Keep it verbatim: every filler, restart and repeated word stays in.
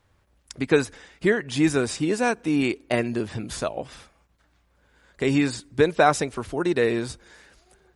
Because here Jesus, he is at the end of himself. Okay, he's been fasting for forty days.